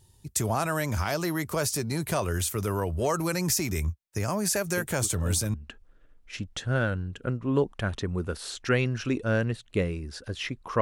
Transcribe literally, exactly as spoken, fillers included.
To honoring highly requested new colors for their award-winning seating, they always have their customers in... She turned and looked at him with a strangely earnest gaze as she cried.